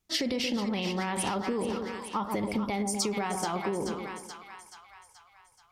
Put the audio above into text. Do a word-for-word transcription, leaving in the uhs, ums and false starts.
Traditional name Ras Al Ghul, often condensed to Ras Al Ghul.